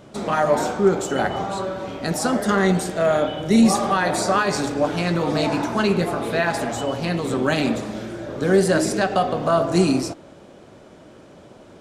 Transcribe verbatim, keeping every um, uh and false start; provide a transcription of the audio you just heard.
Spiral screw extractors. And sometimes uh, these five sizes will handle maybe twenty different fasteners, so it handles a range. There is a step up above these.